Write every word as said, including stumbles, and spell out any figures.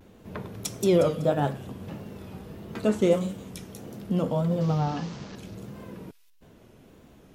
Year of the Rat. Kasi noon yung mga